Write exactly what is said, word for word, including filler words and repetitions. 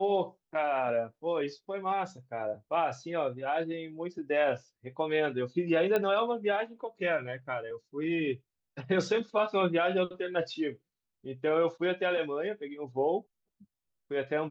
Pô, cara, pô, isso foi massa, cara. Pá, assim, ó, viagem muito dez, recomendo. Eu fiz, e ainda não é uma viagem qualquer, né, cara? Eu fui, eu sempre faço uma viagem alternativa. Então, eu fui até a Alemanha, peguei um voo, fui até